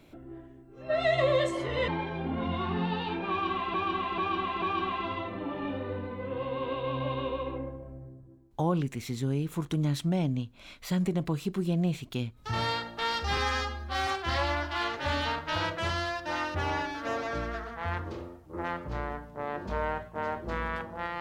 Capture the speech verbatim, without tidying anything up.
Όλη της η ζωή φουρτουνιασμένη, σαν την εποχή που γεννήθηκε.